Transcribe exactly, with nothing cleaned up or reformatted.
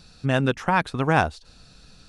Mend the tracks of the rest.